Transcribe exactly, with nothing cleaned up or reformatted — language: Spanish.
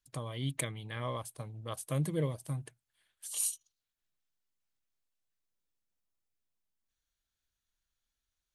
Estaba ahí, caminaba bastante, bastante, pero bastante.